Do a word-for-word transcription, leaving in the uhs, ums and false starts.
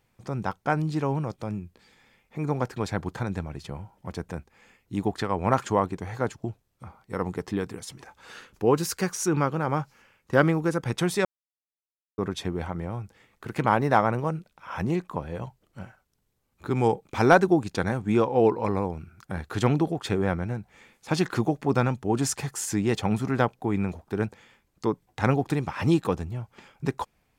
어떤 낯간지러운 어떤 행동 같은 거 잘 못하는데 말이죠. 어쨌든 이 곡 제가 워낙 좋아하기도 해가지고 어, 여러분께 들려드렸습니다. 버즈스캑스 음악은 아마 대한민국에서 배철수의 를 제외하면 그렇게 많이 나가는 건 아닐 거예요. 네. 그 뭐 발라드 곡 있잖아요. We are all alone. 네, 그 정도 곡 제외하면은 사실 그 곡보다는 버즈스캑스의 정수를 담고 있는 곡들은 또 다른 곡들이 많이 있거든요. 근데